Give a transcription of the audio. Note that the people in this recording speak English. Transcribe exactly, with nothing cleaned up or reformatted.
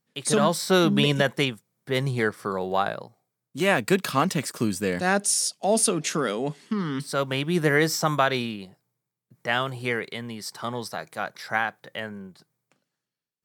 It could so, also mean ma- that they've been here for a while. Yeah, good context clues there. That's also true. Hmm. So maybe there is somebody down here in these tunnels that got trapped, and